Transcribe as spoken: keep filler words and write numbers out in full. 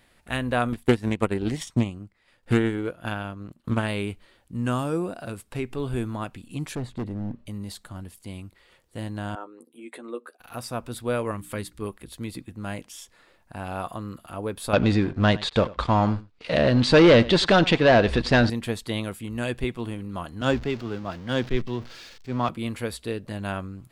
And um, if there's anybody listening who um, may know of people who might be interested in, in this kind of thing, then um, you can look us up as well. We're on Facebook. It's Music with Mates. Uh, on our website, music with mates dot com. And so, yeah, just go and check it out if it sounds interesting, or if you know people who might know people who might know people who might be interested, then um,